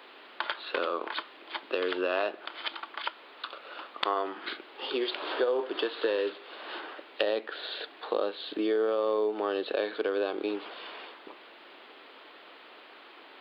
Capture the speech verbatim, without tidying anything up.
So there's that. Um, here's the scope. It just says x plus zero minus x, whatever that means.